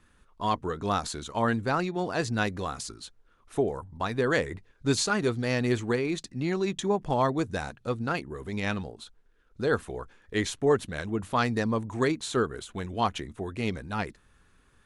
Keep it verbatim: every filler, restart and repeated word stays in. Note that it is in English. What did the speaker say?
Opera glasses are invaluable as night glasses, for, by their aid, the sight of man is raised nearly to a par with that of night-roving animals. Therefore, a sportsman would find them of great service when watching for game at night.